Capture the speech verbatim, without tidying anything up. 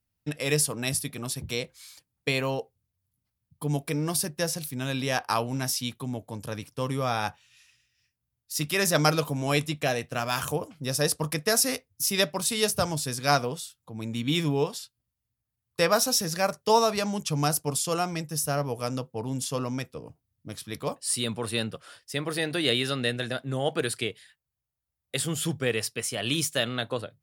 eres honesto y que no sé qué, pero como que no se te hace al final del día aún así como contradictorio a, si quieres llamarlo como ética de trabajo, ya sabes, porque te hace, si de por sí ya estamos sesgados como individuos, te vas a sesgar todavía mucho más por solamente estar abogando por un solo método. ¿Me explico? cien por ciento. cien por ciento y ahí es donde entra el tema. No, pero es que es un súper especialista en una cosa.